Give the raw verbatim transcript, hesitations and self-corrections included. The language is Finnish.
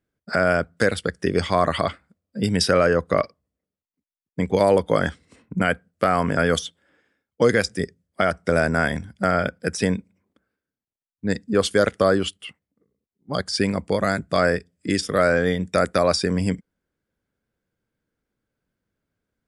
ää, perspektiiviharha ihmisellä, joka niin kuin alkoi näitä pääomia, jos oikeasti ajattelee näin. Ää, että siinä, niin jos vertaa just vaikka Singaporeen tai Israeliin tai tällaisiin, mihin